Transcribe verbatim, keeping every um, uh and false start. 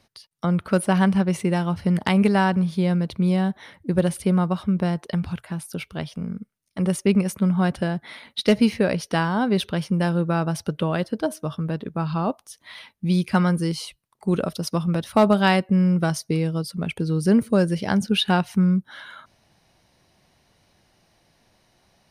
Und kurzerhand habe ich sie daraufhin eingeladen, hier mit mir über das Thema Wochenbett im Podcast zu sprechen. Und deswegen ist nun heute Steffi für euch da. Wir sprechen darüber, was bedeutet das Wochenbett überhaupt? Wie kann man sich gut auf das Wochenbett vorbereiten? Was wäre zum Beispiel so sinnvoll, sich anzuschaffen?